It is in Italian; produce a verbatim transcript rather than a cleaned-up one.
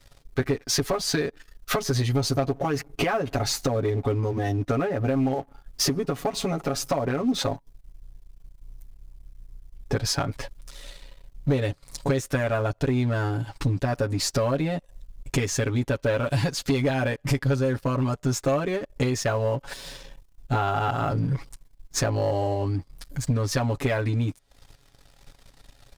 perché se fosse forse se ci fosse stato qualche altra storia in quel momento, noi avremmo seguito forse un'altra storia, non lo so. Interessante. Bene, questa era la prima puntata di Storie, che è servita per spiegare che cos'è il format Storie, e siamo uh, siamo non siamo che all'inizio.